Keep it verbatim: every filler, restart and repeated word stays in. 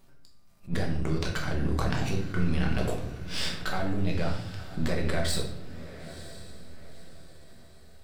gandoota qaalluu kana hedduun minaan dhaqu. Qaalluun egaa gargaarsa